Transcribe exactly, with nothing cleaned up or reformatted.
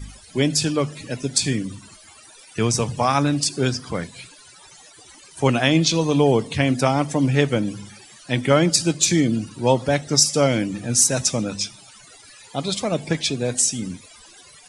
went to look at the tomb, there was a violent earthquake. For an angel of the Lord came down from heaven, and going to the tomb, rolled back the stone and sat on it. I'm just trying to picture that scene.